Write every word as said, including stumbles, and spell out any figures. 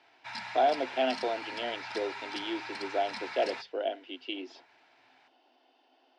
Biomechanical engineering skills can be used to design prosthetics for amputees.